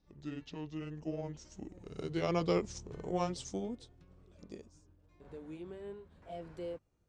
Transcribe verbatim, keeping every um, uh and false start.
The children go on the another one's food, like this. The women have the